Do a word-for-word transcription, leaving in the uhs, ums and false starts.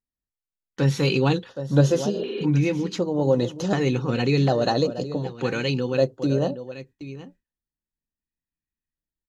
Entonces, igual, no sé si convive mucho como con el tema de los horarios laborales, que es como por hora y no por actividad.